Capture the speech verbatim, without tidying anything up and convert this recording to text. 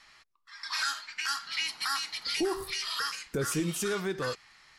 Huch, da sind sie ja wieder.